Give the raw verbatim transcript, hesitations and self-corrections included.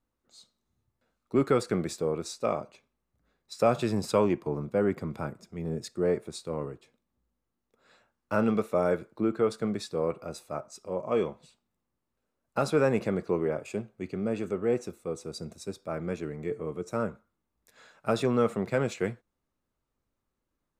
Glucose can be stored as starch. Starch is insoluble and very compact, meaning it's great for storage. And number five, glucose can be stored as fats or oils. As with any chemical reaction, we can measure the rate of photosynthesis by measuring it over time. As you'll know from chemistry,